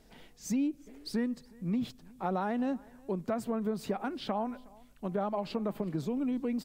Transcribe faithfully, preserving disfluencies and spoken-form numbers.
Sie sind nicht alleine und das wollen wir uns hier anschauen. Und wir haben auch schon davon gesungen übrigens.